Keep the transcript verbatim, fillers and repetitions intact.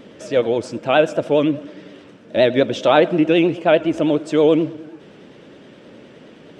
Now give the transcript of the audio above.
Sehr großen Teils davon. Wir bestreiten die Dringlichkeit dieser Motion.